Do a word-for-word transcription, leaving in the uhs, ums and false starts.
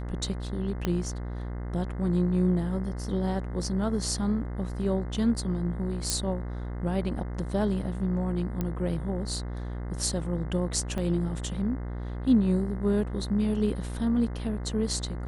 particularly pleased, but when he knew now that the lad was another son of the old gentleman who he saw riding up the valley every morning on a grey horse, with several dogs trailing after him, he knew the word was merely a family characteristic